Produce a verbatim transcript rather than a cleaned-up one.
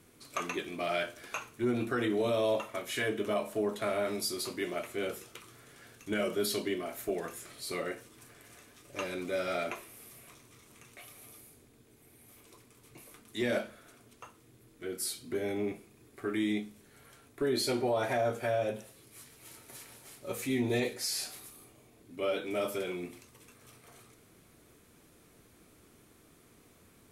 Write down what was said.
I'm getting by, doing pretty well. I've shaved about four times. This will be my fifth. No, this will be my fourth, sorry. And uh, yeah, it's been pretty pretty simple. I have had a few nicks, but nothing